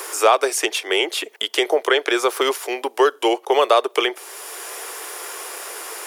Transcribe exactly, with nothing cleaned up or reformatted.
privatizada recentemente e quem comprou a empresa foi o fundo Bordeaux, comandado pelo